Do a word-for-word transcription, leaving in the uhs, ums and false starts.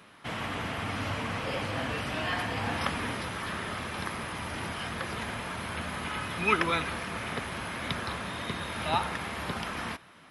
Muy bueno.